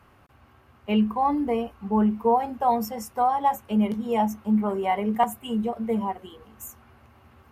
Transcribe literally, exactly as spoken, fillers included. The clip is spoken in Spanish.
El conde volcó entonces todas las energías en rodear el castillo de jardines.